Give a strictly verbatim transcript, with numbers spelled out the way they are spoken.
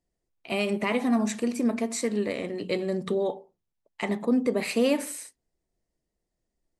آه، انت عارف انا مشكلتي ما كانتش ال... ال... الانطواء. انا كنت بخاف